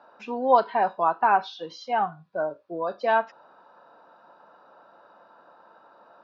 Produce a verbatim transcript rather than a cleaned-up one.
是渥太华大使向的国家